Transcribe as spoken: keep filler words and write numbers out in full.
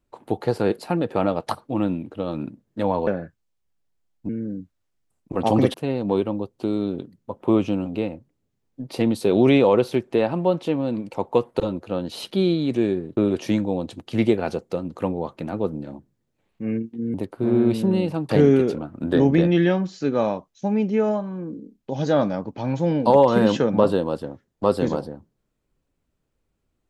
극복해서 삶의 변화가 탁 오는 그런 영화거든. 네. 음. 물론 아, 근데, 종교태 뭐 이런 것들 막 보여주는 게 재밌어요. 우리 어렸을 때 한 번쯤은 겪었던 그런 시기를 그 주인공은 좀 길게 가졌던 그런 것 같긴 하거든요. 음, 근데 그 음, 심리상 잘 그, 있겠지만, 네, 로빈 네. 윌리엄스가 코미디언도 하지 않았나요? 그 방송 그 어, 예, 티비 쇼였나? 맞아요, 맞아요. 맞아요, 그죠? 맞아요.